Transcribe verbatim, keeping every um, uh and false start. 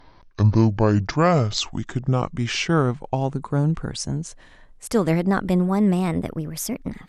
and though by dress we could not be sure of all the grown persons, still there had not been one man that we were certain of.